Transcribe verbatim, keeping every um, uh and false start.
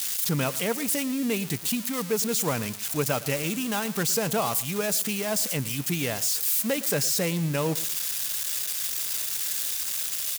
To mail everything you need to keep your business running with up to eighty-nine percent off U S P S and U P S. Make the same no